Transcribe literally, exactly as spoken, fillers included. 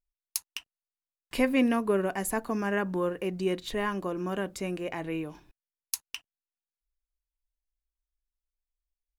Kevin nogoro asako marabor e dier triangle morotenge ariyo.